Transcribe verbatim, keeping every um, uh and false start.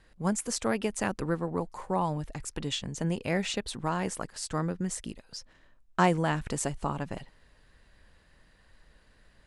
Once the story gets out, the river will crawl with expeditions, and the airships rise like a storm of mosquitoes. I laughed as I thought of it.